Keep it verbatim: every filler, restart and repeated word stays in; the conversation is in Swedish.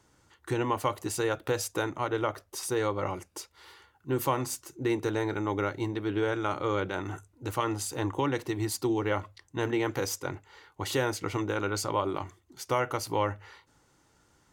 kunde man faktiskt säga att pesten hade lagt sig överallt. Nu fanns det inte längre några individuella öden. Det fanns en kollektiv historia, nämligen pesten, och känslor som delades av alla. Starkast var